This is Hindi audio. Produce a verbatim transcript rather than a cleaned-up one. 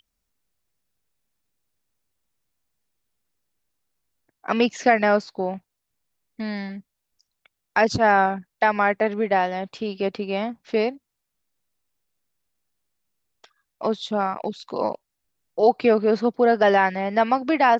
अब मिक्स करना है उसको। हम्म। अच्छा, टमाटर भी डालना है, ठीक है ठीक है, फिर? अच्छा उसको, ओके ओके, उसको पूरा गलाना है, नमक भी डाल